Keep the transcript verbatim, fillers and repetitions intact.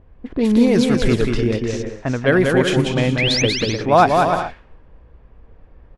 Fifteen years, repeated T X, and a very fortunate man to escape his life.